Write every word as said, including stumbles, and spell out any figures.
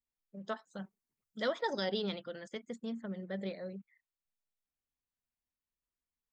كان تحفة. ده واحنا صغيرين يعني كنا ست سنين فمن بدري قوي.